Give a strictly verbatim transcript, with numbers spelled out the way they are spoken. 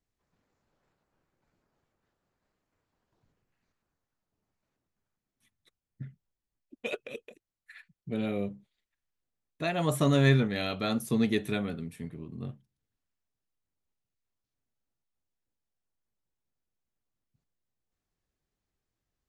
Bravo. Ben ama sana veririm ya. Ben sonu getiremedim çünkü bunda.